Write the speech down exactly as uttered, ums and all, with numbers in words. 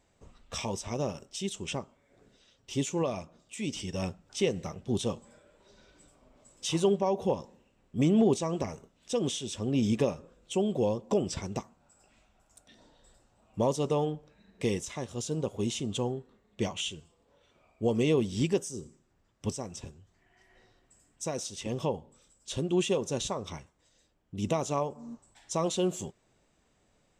考察的基础上，提出了具体的建党步骤，其中包括明目张胆正式成立一个中国共产党。毛泽东给蔡和森的回信中表示，我没有一个字不赞成。在此前后，陈独秀在上海，李大钊、张申府